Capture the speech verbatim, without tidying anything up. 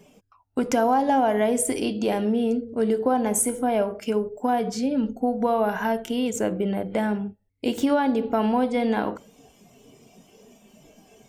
Utawala wa Rais Idi Amin ulikuwa na sifa ya ukiukwaji mkubwa wa haki za binadamu, ikiwa ni pamoja na